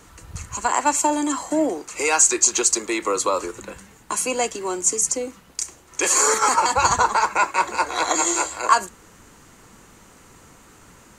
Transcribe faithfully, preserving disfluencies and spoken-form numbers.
Have I ever fell in a hole? He asked it to Justin Bieber as well the other day. I feel like he wants us to. I've